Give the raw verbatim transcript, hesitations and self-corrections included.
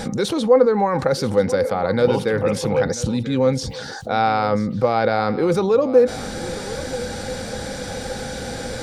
This was one of their more impressive wins, I thought. I know that there have been some kind of sleepy ones, um, but um, it was a little bit